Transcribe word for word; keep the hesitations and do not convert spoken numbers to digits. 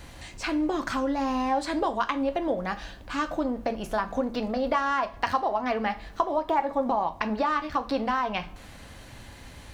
ฉันบอกเขาแล้วฉันบอกว่าอันนี้เป็นหมูนะถ้าคุณเป็นอิสลามคุณกินไม่ได้แต่เขาบอกว่าไงรู้ไหมเขาบอกว่าแกเป็นคนบอกอนุญาตให้เขากินได้ไง